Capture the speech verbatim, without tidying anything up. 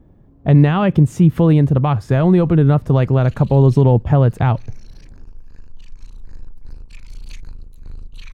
And now I can see fully into the box. I only opened it enough to like let a couple of those little pellets out.